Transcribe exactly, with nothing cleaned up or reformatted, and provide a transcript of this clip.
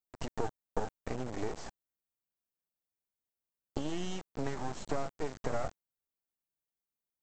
tipo en inglés. Y me gusta el track